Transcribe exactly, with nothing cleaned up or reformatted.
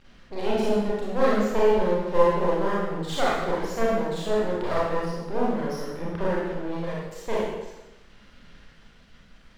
In eighteen fifty-one, Staley employed a London truck that assembled short-lived autos and bulldozers imported from the United States.